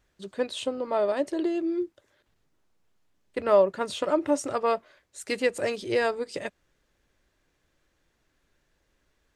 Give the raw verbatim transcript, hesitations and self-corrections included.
Du könntest schon normal weiterleben. Genau, du kannst es schon anpassen, aber es geht jetzt eigentlich eher wirklich einfach.